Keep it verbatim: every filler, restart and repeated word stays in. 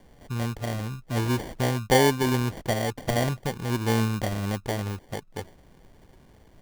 and then turn. As you stand boldly in the stair, triumphantly lean down upon his headrest.